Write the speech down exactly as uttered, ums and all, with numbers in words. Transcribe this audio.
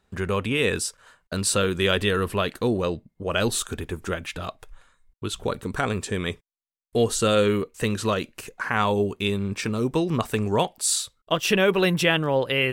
hundred odd years. And so the idea of like, oh, well, what else could it have dredged up was quite compelling to me. Also, things like how in Chernobyl nothing rots. Oh, Chernobyl in general is